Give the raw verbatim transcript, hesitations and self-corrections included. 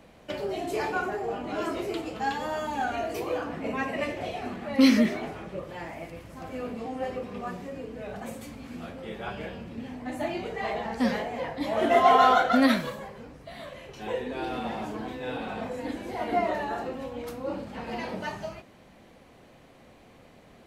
Okey, dah kan? Saya pun dah. Nah.